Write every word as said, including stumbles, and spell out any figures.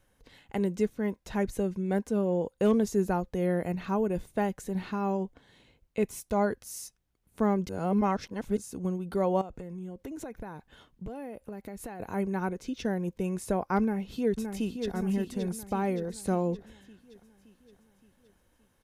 and the different types of mental illnesses out there and how it affects and how it starts from the emotional when we grow up and, you know, things like that. But like I said, I'm not a teacher or anything, so I'm not here to teach. I'm here to inspire. So